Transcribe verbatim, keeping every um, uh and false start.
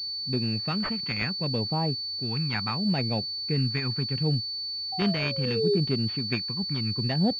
Đừng phán xét trẻ qua bờ vai của nhà báo Mai Ngọc, kênh vê o vê Giao thông. Đến đây thì lượng của chương trình Sự Việc và Góc Nhìn cũng đã hết.